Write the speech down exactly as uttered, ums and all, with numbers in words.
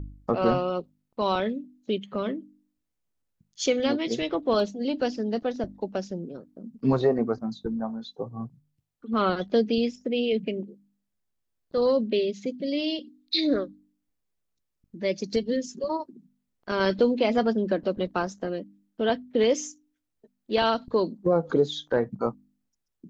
Okay. Corn, sweet corn. Shimla मिर्च okay, मेरे को पर्सनली पसंद है पर सबको पसंद नहीं होता। मुझे नहीं पसंद शिमला मिर्च तो, हाँ। हाँ, तो दीज थ्री यू कैन। तो बेसिकली वेजिटेबल्स को अ, तुम कैसा पसंद करते हो अपने पास्ता में? थोड़ा क्रिस्प या कुक? वह क्रिस्प टाइप का।